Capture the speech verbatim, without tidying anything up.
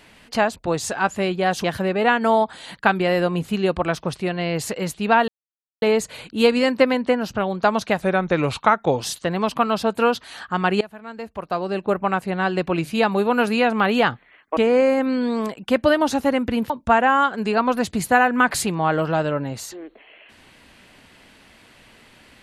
pues hace ya su viaje de verano, cambia de domicilio por las cuestiones estivales. Y evidentemente nos preguntamos qué hacer ante los cacos. Tenemos con nosotros a María Fernández, portavoz del Cuerpo Nacional de Policía. Muy buenos días, María. ¿Qué, qué podemos hacer en principio para, digamos, despistar al máximo a los ladrones?